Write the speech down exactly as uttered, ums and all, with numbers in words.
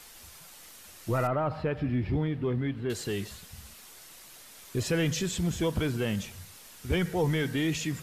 Guarará, sete de junho de dois mil e dezesseis. Excelentíssimo senhor presidente, venho por meio deste